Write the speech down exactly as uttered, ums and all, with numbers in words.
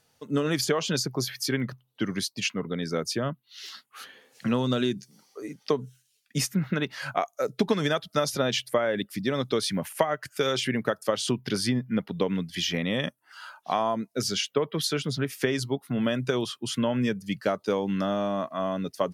но нали, все още не са класифицирани като терористична организация. Но, нали, то истина, нали, а, а, тук новината от една страна е, че това е ликвидирано, т.е. има факт, ще видим как това ще се отрази на подобно движение, а, защото всъщност нали, Facebook в момента е основният двигател на, а, на това